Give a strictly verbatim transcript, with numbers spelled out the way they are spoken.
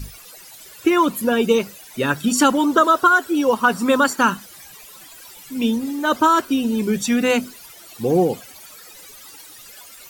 手をつないで焼きシャボン玉パーティーを始めました。みんなパーティーに夢中で、もう